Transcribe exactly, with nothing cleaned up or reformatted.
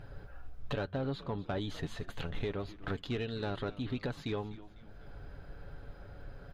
Tratados con países extranjeros requieren la ratificación